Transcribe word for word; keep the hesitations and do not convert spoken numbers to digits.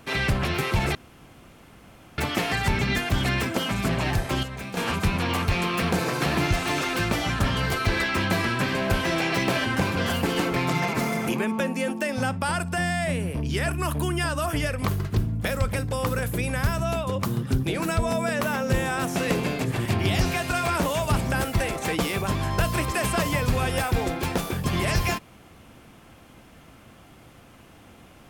Viven pendiente en la parte, yernos, cuñados y hermanos, pero aquel pobre finado ni una bóveda le hace. Y el que trabajó bastante se lleva la tristeza y el guayabo. Y el que